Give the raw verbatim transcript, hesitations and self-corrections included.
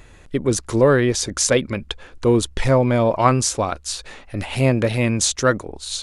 It was glorious excitement, those pell-mell onslaughts and hand-to-hand struggles.